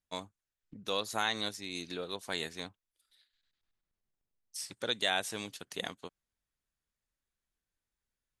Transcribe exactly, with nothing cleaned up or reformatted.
dos años y luego falleció. Sí, pero ya hace mucho tiempo.